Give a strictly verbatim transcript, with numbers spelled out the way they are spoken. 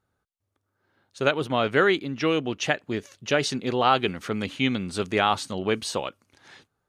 So that was my very enjoyable chat with Jason Ilagan from the Humans of the Arsenal website.